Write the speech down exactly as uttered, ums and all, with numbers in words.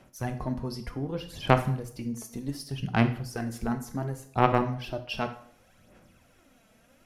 Sein kompositorisches Schaffen lässt den stilistischen Einfluss seines Landsmannes Aram Shatshak